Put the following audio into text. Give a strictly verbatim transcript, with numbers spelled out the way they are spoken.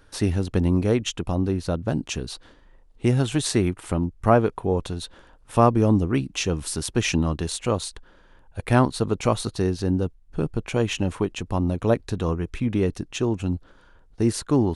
As he has been engaged upon these adventures, he has received from private quarters, far beyond the reach of suspicion or distrust, accounts of atrocities in the perpetration of which upon neglected or repudiated children these schools